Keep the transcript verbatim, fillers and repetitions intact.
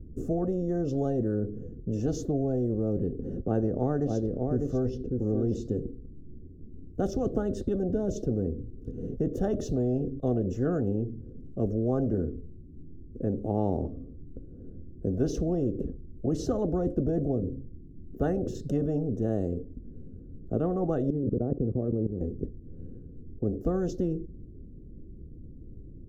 forty years later, just the way he wrote it, by the artist, by the artist who first who released first. it. That's what Thanksgiving does to me. It takes me on a journey of wonder and awe. And this week, we celebrate the big one, Thanksgiving Day. I don't know about you, but I can hardly wait. When Thursday